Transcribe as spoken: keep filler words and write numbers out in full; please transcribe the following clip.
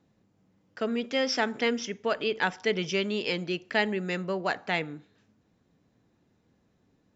commuters sometimes report it after the journey and they can't remember what time